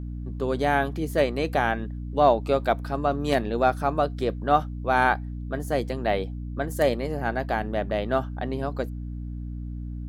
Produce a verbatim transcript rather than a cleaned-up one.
ตัวอย่างที่ใช้ในการเว้าเกี่ยวกับคำว่าเมียนหรือว่าคำว่าเก็บเนาะว่ามันใช้จังใดมันใช้ในสถานการณ์แบบใดเนาะอันนี้เฮาก็